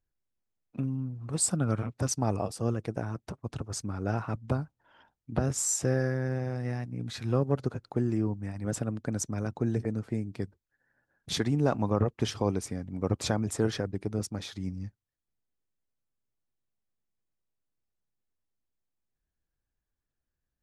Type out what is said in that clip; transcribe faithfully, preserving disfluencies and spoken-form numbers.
أمم، بص انا جربت اسمع الأصالة كده، قعدت فترة بسمع لها حبة. بس آه، يعني مش اللي هو برضو كانت كل يوم، يعني مثلا ممكن اسمع لها كل فين وفين كده. شيرين لا، ما جربتش خالص، يعني ما جربتش اعمل سيرش قبل كده واسمع شيرين يعني.